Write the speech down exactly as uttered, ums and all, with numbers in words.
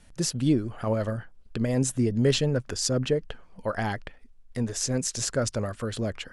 This view, however, demands the admission of the subject or act in the sense discussed in our first lecture.